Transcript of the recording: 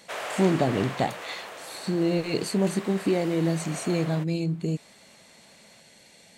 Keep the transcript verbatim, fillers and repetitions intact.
fundamental. Su, su merced confía en él así ciegamente.